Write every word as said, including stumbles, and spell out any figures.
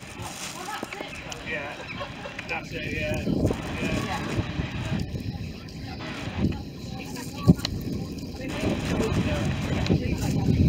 Well, that's it. Yeah, that's it, yeah. Yeah. yeah.